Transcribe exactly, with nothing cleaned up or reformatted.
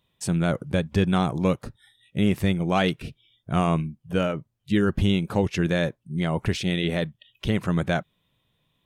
some that that did not look anything like um, the European culture that, you know, Christianity had came from at that.